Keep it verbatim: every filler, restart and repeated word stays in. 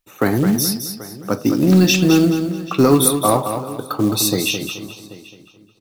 friends, but the Englishman closed off the conversation.